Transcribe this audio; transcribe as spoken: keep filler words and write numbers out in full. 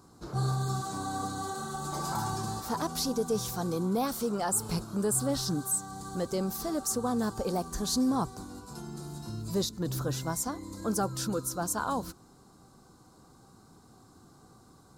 Verabschiede dich von den nervigen Aspekten des Wischens mit dem Philips One-Up elektrischen Mop. Wischt mit Frischwasser und saugt Schmutzwasser auf.